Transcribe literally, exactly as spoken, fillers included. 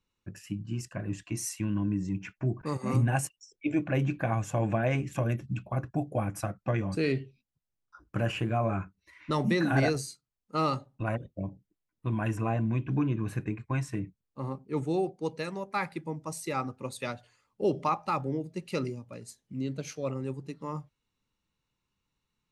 é que se diz, cara, eu esqueci o nomezinho. Tipo, é Aham, inacessível para ir de carro, só vai, só entra de quatro por quatro, sabe? Toyota, sei. para chegar lá. Não, E, cara, beleza. Ah, lá é top. Mas lá é muito bonito, você tem que conhecer. aham. Eu vou, vou até anotar aqui pra me passear na próxima viagem. Ô, o papo tá bom, eu vou ter que ir ali, rapaz. O menino tá chorando, eu vou ter que dar uma